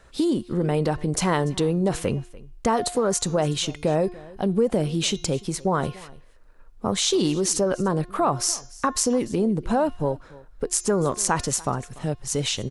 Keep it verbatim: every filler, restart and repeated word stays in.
He remained up in town doing nothing, doubtful as to where he should go and whither he should take his wife, while she was still at Manor Cross, absolutely in the purple, but still not satisfied with her position.